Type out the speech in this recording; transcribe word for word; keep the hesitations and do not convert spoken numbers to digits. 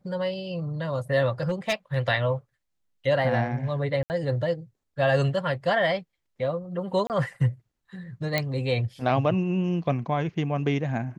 nó mới nó sẽ ra một cái hướng khác hoàn toàn luôn. Kiểu ở đây là À, Moby đang tới gần tới, gọi là gần tới hồi kết rồi đấy, kiểu đúng cuốn luôn. Nó đang bị ghiền. là ông vẫn còn coi cái phim One Piece đó hả?